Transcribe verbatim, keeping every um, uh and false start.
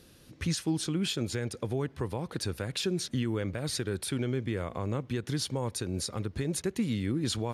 peaceful solutions and avoid provocative actions. E U Ambassador to Namibia, Anna Beatrice Martins, underpinned that the E U is